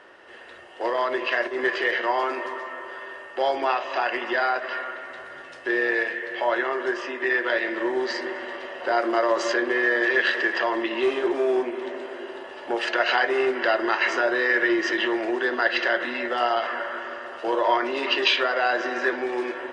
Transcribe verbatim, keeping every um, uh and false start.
قرآن کریم تهران با موفقیت به پایان رسیده و امروز در مراسم اختتامیه اون مفتخریم در محضر رئیس جمهور مکتبی و قرآنی کشور عزیزمون